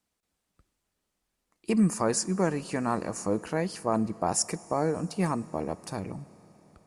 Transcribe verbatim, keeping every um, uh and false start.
Ebenfalls überregional erfolgreich waren die Basketball- und die Handballabteilung.